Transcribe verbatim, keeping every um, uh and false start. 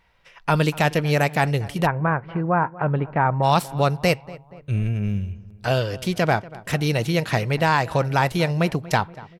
อเมริกาจะมีรายการหนึ่งที่ดังมากชื่อว่าอเมริกา Most Wanted อืมเออที่จะแบบคดีไหนที่ยังไขไม่ได้คนร้ายที่ยังไม่ถูกจับ